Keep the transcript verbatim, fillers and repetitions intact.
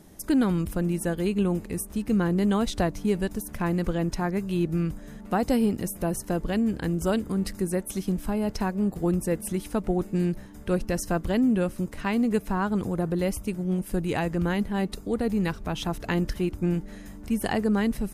Ausgenommen von dieser Regelung ist die Gemeinde Neustadt. Hier wird es keine Brenntage geben. Weiterhin ist das Verbrennen an Sonn- und gesetzlichen Feiertagen grundsätzlich verboten. Durch das Verbrennen dürfen keine Gefahren oder Belästigungen für die Allgemeinheit oder die Nachbarschaft eintreten. Diese Allgemeinverfügung